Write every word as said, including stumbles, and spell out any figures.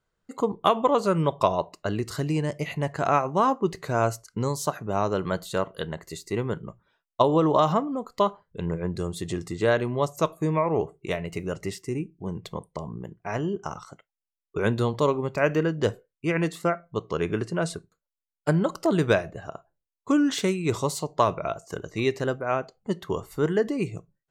لكم أبرز النقاط اللي تخلينا إحنا كأعضاء بودكاست ننصح بهذا المتجر إنك تشتري منه. أول وأهم نقطة إنه عندهم سجل تجاري موثق فيه معروف، يعني تقدر تشتري وانت مطمن على الآخر. وعندهم طرق متعددة للدفع، يعني ادفع بالطريقة اللي تناسبك. النقطة اللي بعدها، كل شيء يخص الطابعات ثلاثية الأبعاد متوفر لديهم،